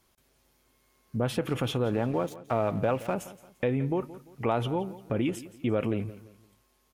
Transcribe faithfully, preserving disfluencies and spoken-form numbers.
Va ser professor de llengües a Belfast, Edimburg, Glasgow, París i Berlín.